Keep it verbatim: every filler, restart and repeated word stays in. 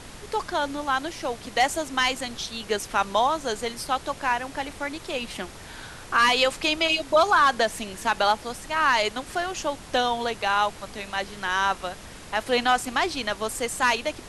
tocando lá no show, que dessas mais antigas, famosas, eles só tocaram Californication. Aí eu fiquei meio bolada, assim, sabe? Ela falou assim, ah, não foi um show tão legal quanto eu imaginava. Aí eu falei, nossa, imagina, você sair daqui